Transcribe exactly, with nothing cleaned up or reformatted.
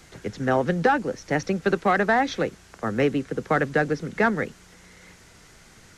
It's Melvin Douglas testing for the part of Ashley, or maybe for the part of Douglas Montgomery.